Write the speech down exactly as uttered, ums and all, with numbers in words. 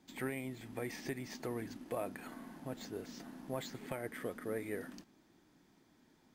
Strange Vice City Stories bug. Watch this. Watch the fire truck right here.